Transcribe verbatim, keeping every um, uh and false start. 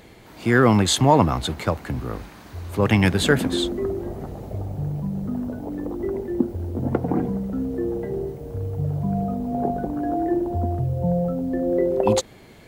Here, only small amounts of kelp can grow, floating near the surface.